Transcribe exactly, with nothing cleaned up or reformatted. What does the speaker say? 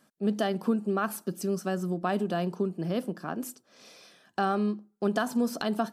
mit deinen Kunden machst, beziehungsweise wobei du deinen Kunden helfen kannst. Ähm, und das muss einfach